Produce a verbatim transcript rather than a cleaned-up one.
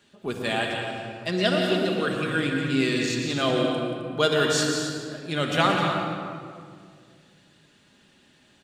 with that. And the other thing that we're hearing is, you know, whether it's, you know, John